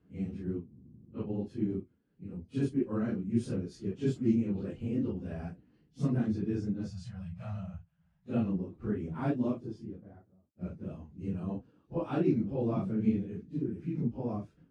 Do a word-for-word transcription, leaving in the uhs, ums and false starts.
Andrew, able to, you know, just be, or I, you said it, Skip, just being able to handle that. Sometimes it isn't necessarily gonna gonna look pretty. I'd love to see a backup, uh, though. You know, well, I'd even pull off. I mean, if, dude, if you can pull off